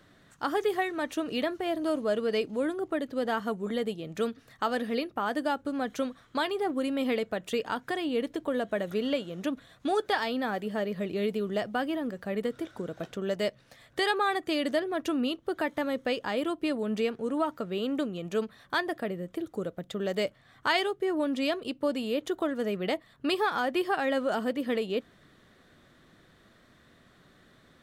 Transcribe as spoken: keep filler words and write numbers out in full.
அகதிகள் மற்றும் இடம்பெயர்ந்தோர் வருவதை ஒழுங்குபடுத்துவதாக உள்ளது என்றும் அவர்களின் பாதுகாப்பு மற்றும் மனித உரிமைகளை பற்றி அக்கறை எடுத்துக் கொள்ளப்படவில்லை என்றும் மூத்த ஐநா அதிகாரிகள் எழுதியுள்ள பகிரங்க கடிதத்தில் கூறப்பட்டுள்ளது. திறமான தேடுதல் மற்றும் மீட்பு கட்டமைப்பை ஐரோப்பிய ஒன்றியம் உருவாக்க வேண்டும் என்றும் அந்த கடிதத்தில் கூறப்பட்டுள்ளது. ஐரோப்பிய ஒன்றியம் இப்போது ஏற்றுக்கொள்வதை விட மிக அதிக அளவு அகதிகளை